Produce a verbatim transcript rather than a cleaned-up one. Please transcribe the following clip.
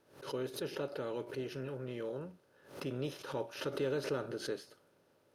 Größte Stadt der Europäischen Union, die nicht Hauptstadt ihres Landes ist.